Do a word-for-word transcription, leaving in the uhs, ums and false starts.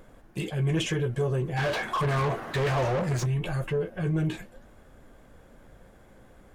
The administrative building at Cornell Day Hall is named after Edmund